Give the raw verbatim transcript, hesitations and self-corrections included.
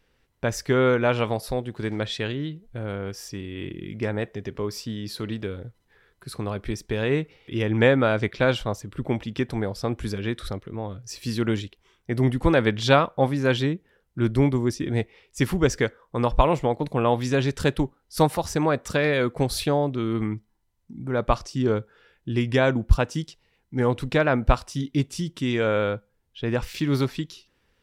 Parce que l'âge avançant du côté de ma chérie, euh, ses gamètes n'étaient pas aussi solides que ce qu'on aurait pu espérer. Et elle-même, avec l'âge, c'est plus compliqué de tomber enceinte, plus âgée, tout simplement. C'est physiologique. Et donc, du coup, on avait déjà envisagé le don d'ovocytes. Mais c'est fou parce qu'en en reparlant, je me rends compte qu'on l'a envisagé très tôt, sans forcément être très euh, conscient de, de la partie euh, légale ou pratique. Mais en tout cas, la partie éthique et, euh, j'allais dire, philosophique